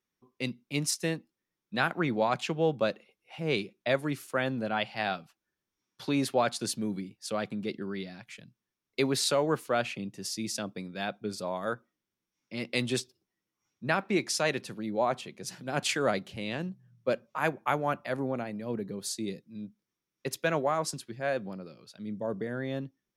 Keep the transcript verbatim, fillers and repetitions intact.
an instant, not rewatchable, but hey, every friend that I have, please watch this movie so I can get your reaction. It was so refreshing to see something that bizarre and, and just not be excited to rewatch it, because I'm not sure I can, but I, I want everyone I know to go see it. And it's been a while since we had one of those. I mean, Barbarian,